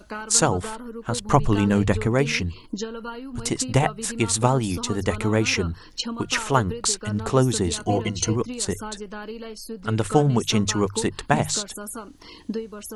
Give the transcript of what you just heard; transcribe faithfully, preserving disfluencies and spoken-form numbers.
itself has properly no decoration, but its depth gives value to the decoration which flanks, encloses or interrupts it, and the form which interrupts it best